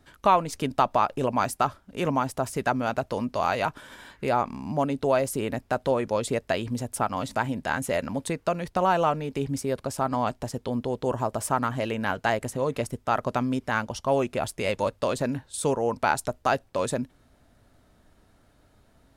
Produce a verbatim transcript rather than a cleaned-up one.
kauniskin tapa ilmaista, ilmaista sitä myötätuntoa ja, ja moni tuo esiin, että toivoisi, että ihmiset sanois vähintään sen. Mutta sitten on yhtä lailla on niitä ihmisiä, jotka sanoo, että se tuntuu turhalta sanahelinältä eikä se oikeasti tarkoita mitään, koska oikeasti ei voi toisen suruun päästä tai toisen